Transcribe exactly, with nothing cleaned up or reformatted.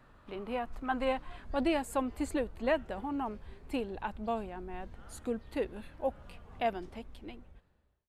blindhet. Men det var det som till slut ledde honom till att börja med skulptur och även teckning.